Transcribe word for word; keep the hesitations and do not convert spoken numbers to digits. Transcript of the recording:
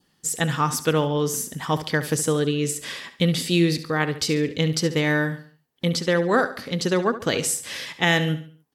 and hospitals and healthcare facilities infuse gratitude into their into their work, into their workplace. And